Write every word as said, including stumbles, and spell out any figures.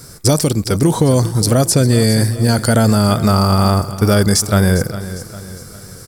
Zatvrnuté brucho, zvracanie, nejaká rana na teda jednej strane